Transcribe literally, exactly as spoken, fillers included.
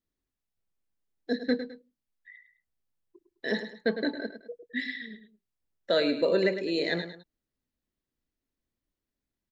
طيب بقول لك ايه، انا